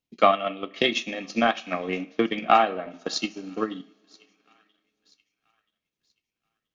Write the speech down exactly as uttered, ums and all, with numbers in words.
gone on location internationally, including Ireland for season three.